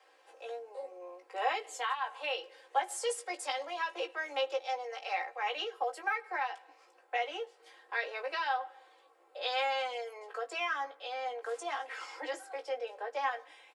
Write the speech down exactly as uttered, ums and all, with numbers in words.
In. Good job. Hey, let's just pretend we have paper and make it in in the air. Ready? Hold your marker up. Ready? All right, here we go. In, go down, in, go down. We're just pretending. Go down.